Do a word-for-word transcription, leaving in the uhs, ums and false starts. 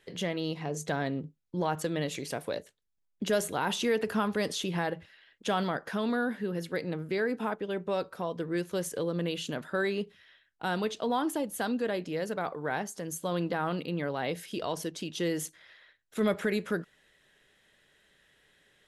Jenny has done lots of ministry stuff with. Just last year at the conference, she had John Mark Comer, who has written a very popular book called The Ruthless Elimination of Hurry, um, which alongside some good ideas about rest and slowing down in your life, he also teaches from a pretty progressive